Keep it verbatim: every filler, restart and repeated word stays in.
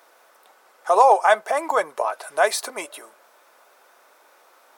Hello, I'm Penguin Bot. Nice to meet you.